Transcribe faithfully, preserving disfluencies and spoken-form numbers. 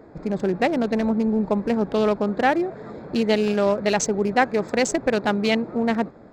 Destino Sol y Playa no tenemos ningún complejo, todo lo contrario, y de, lo, de la seguridad que ofrece, pero también unas actividades